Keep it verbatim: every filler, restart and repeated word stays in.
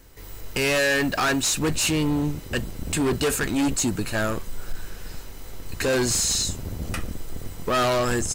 and I'm switching a, to a different YouTube account because, well, it's